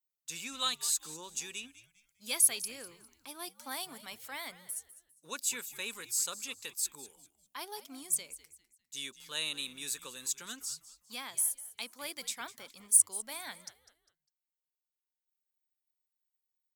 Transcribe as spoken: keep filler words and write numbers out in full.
Do you like school, Judy? Yes, I do. I like playing with my friends. What's your favorite subject at school? I like music. Do you play any musical instruments? Yes, I play the trumpet in the school band.